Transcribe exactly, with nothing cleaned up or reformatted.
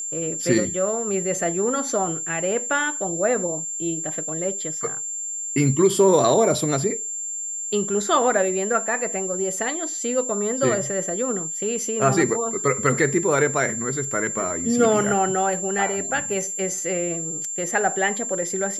Eh, pero Sí. yo, mis desayunos son arepa con huevo y café con leche, o sea, Incluso ahora son así. incluso ahora viviendo acá, que tengo diez años, sigo comiendo Sí. ese desayuno. Sí, sí, Ah, no, sí, no pero, puedo. pero- pero ¿qué tipo de arepa es? No es esta arepa No, insípida. no, no, es una Ah, arepa que es, es, eh, que es a la plancha, por decirlo así.